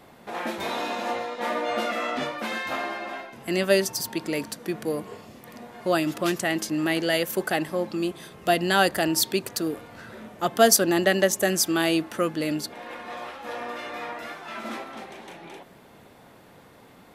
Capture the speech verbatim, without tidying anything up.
I never used to speak like to people who are important in my life, who can help me, but now I can speak to a person and understands my problems.